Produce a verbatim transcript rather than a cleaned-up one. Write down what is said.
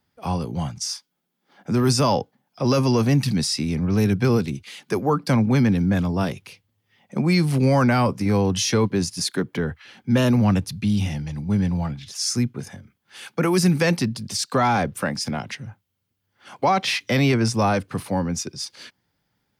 all at once. The result, a level of intimacy and relatability that worked on women and men alike. And we've worn out the old showbiz descriptor, men wanted to be him and women wanted to sleep with him. But it was invented to describe Frank Sinatra. Watch any of his live performances.